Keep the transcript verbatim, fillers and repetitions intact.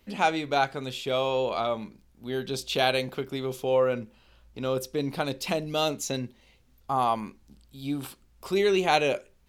to have you back on the show. Um, we were just chatting quickly before, and you know, it's been kind of ten months, and um, you've clearly had a